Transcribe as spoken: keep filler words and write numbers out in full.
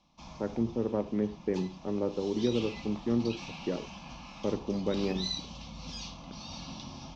S'ha conservat més temps en la teoria de les funcions especials, per conveniència.